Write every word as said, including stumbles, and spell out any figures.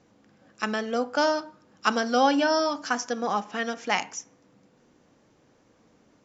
I'm a local I'm a loyal customer of Panaflex